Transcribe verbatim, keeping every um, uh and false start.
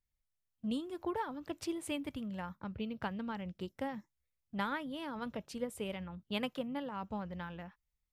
நீங்க கூட அவன் கட்சியில சேர்ந்துட்டீங்களா அப்படின்னு கந்தமாறன் கேட்க, நான் ஏன் அவன் கட்சியில சேரணும், எனக்கு என்ன லாபம் அதனால